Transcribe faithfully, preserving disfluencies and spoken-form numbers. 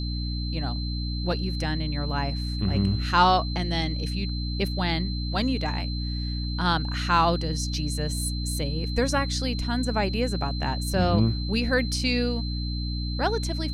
you know, what you've done in your life, mm-hmm. like how, and then if you, if when, when you die, um, how does Jesus save? There's actually tons of ideas about that. So mm-hmm. we heard two relatively